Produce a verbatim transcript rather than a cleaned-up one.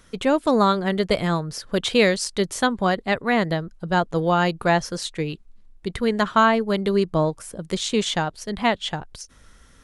They drove along under the elms, which here stood somewhat at random about the wide, grassless street, between the high, windowy bulks of the shoe shops and hat shops.